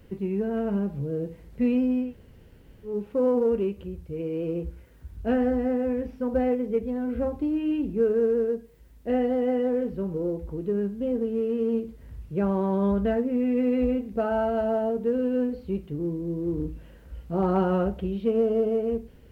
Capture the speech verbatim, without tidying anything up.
Du Havre, puis il faut les quitter. Elles sont belles et bien gentilles, elles ont beaucoup de mérite. Il y en a une par-dessus tout, à qui j'ai